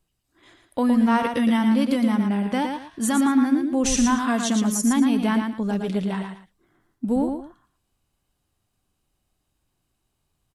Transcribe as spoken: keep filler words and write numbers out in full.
Oyunlar önemli dönemlerde zamanın boşuna harcamasına neden olabilirler. Bu